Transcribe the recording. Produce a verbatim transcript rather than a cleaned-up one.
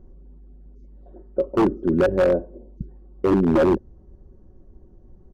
فقلت لها إن